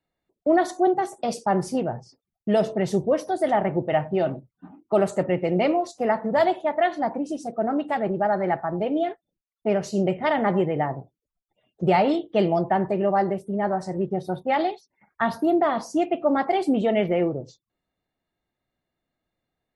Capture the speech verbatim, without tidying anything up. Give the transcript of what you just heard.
Unas cuentas expansivas, los presupuestos de la recuperación, con los que pretendemos que la ciudad deje atrás la crisis económica derivada de la pandemia, pero sin dejar a nadie de lado. De ahí que el montante global destinado a servicios sociales ascienda a siete coma tres millones de euros.